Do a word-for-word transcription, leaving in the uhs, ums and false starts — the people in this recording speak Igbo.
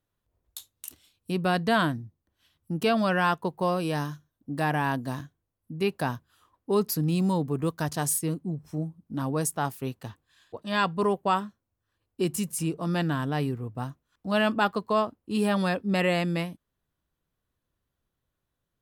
Ibadan, nke nwere akụkọ ya gara aga dịka otu n'ime obodo kachasị ukwuu na West Africa, ya bụrụkwa etiti omenala Yoruba, nwere mkpakọrọ ihe mere eme